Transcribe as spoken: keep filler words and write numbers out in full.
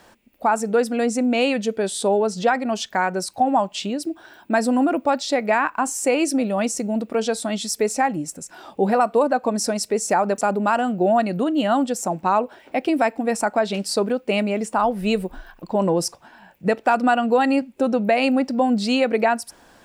quase dois milhões e meio de pessoas diagnosticadas com autismo, mas o número pode chegar a seis milhões, segundo projeções de especialistas. O relator da comissão especial, deputado Marangoni, do União de São Paulo, é quem vai conversar com a gente sobre o tema e ele está ao vivo conosco. Deputado Marangoni, tudo bem? Muito bom dia, obrigado